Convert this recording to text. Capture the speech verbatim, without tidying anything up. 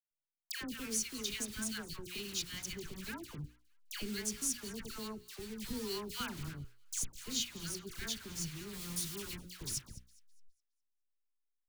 который всего час назад был прилично одетым графом, превратился в этого голого варвара с очень разукрашенным зеленым узором косом.